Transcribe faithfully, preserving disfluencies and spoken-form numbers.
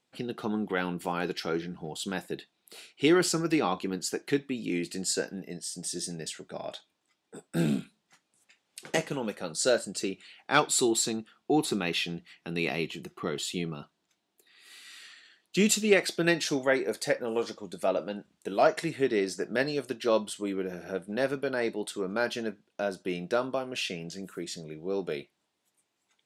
the common ground via the Trojan horse method. Here are some of the arguments that could be used in certain instances in this regard. Economic uncertainty, outsourcing, automation, and the age of the prosumer. Due to the exponential rate of technological development, the likelihood is that many of the jobs we would have never been able to imagine as being done by machines increasingly will be.